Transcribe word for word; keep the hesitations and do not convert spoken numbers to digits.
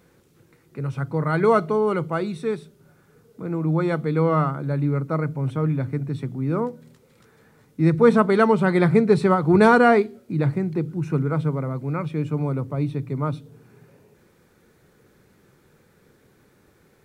que nos acorraló a todos los países. Bueno, Uruguay apeló a la libertad responsable y la gente se cuidó. Y después apelamos a que la gente se vacunara y, y la gente puso el brazo para vacunarse. Hoy somos de los países que más